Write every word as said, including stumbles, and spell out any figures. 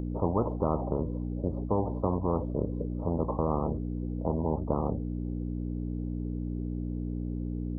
For witch doctors, he spoke some verses from the Quran and moved on.